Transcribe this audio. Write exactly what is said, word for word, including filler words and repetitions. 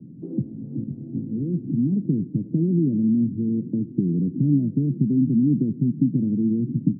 Es martes, octavo día del mes de octubre. Son las dos y veinte minutos. Soy Quique Rodríguez.